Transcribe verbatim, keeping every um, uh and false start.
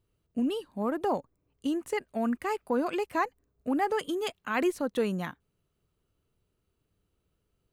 ᱩᱱᱤ ᱦᱚᱲ ᱫᱚ ᱤᱧ ᱥᱮᱫ ᱚᱱᱠᱟᱭ ᱠᱚᱭᱚᱜ ᱞᱮᱠᱷᱟᱱ ᱚᱱᱟ ᱫᱚ ᱤᱧᱮ ᱟᱹᱲᱤᱥ ᱦᱚᱪᱚᱭᱤᱧᱟ ᱾